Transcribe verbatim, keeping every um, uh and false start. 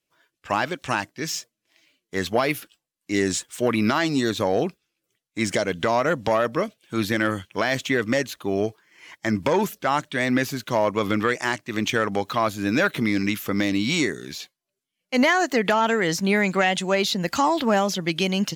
private practice. His wife is forty-nine years old. He's got a daughter, Barbara, who's in her last year of med school. And both Doctor and Missus Caldwell have been very active in charitable causes in their community for many years. And now that their daughter is nearing graduation, the Caldwells are beginning to